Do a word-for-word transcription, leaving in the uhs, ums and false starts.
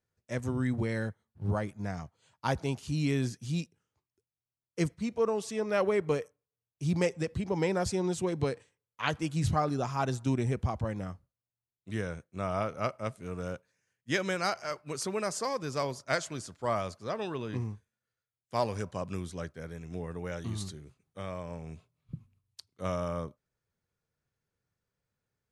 everywhere right now. I think he is he. If people don't see him that way, but he may that people may not see him this way, but I think he's probably the hottest dude in hip hop right now. Yeah, no, I, I I feel that. Yeah, man. I, I so when I saw this, I was actually surprised because I don't really mm-hmm. follow hip hop news like that anymore the way I used mm-hmm. to. Um, uh,